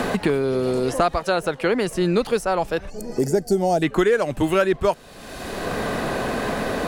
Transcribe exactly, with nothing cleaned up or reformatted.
Que ça appartient à la salle Curie, mais c'est une autre salle en fait. Exactement, elle est collée, alors on peut ouvrir les portes.